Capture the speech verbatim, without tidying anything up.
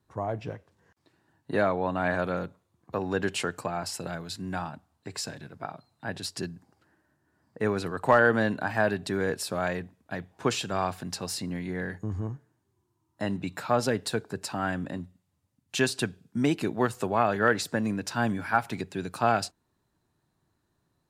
project. Yeah, well, and I had a, a literature class that I was not excited about. I just did, it was a requirement. I had to do it, so I, I pushed it off until senior year. Mm-hmm. And because I took the time, and just to make it worth the while, you're already spending the time, you have to get through the class.